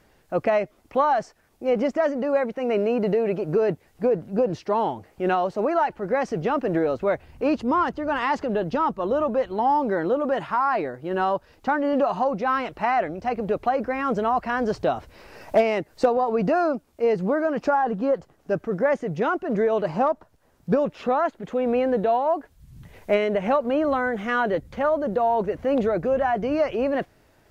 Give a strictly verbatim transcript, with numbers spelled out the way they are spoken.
okay? Plus, it just doesn't do everything they need to do to get good, good, good and strong, you know? So we like progressive jumping drills where each month you're gonna ask them to jump a little bit longer and a little bit higher, you know? Turn it into a whole giant pattern. You take them to playgrounds and all kinds of stuff. And so what we do is we're gonna try to get the progressive jumping drill to help build trust between me and the dog, and to help me learn how to tell the dog that things are a good idea even if